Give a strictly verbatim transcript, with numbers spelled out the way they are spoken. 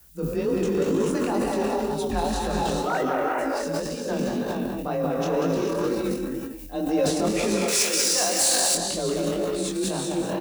The bill to remove the capital was passed on July ninth, seventy-nine by a majority of three, and the assumption of state debts was carried soon after that.